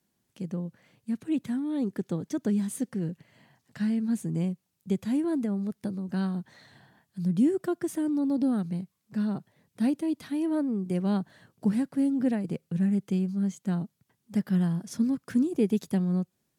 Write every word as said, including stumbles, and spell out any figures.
けどやっぱり台湾行くとちょっと安く買えますね。で台湾で思ったのがあの龍角散ののど飴がだいたい台湾ではごひゃくえんぐらいで売られていました。だからその国でできたものっ